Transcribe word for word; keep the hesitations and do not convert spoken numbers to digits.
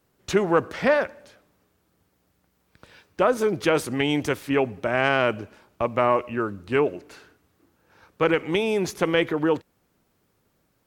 To repent doesn't just mean to feel bad about your guilt, but it means to make a real